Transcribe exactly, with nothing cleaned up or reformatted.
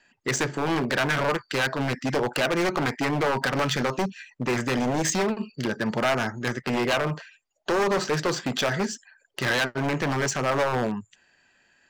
Ese fue un gran error que ha cometido o que ha venido cometiendo Carlo Ancelotti desde el inicio de la temporada, desde que llegaron todos estos fichajes que realmente no les ha dado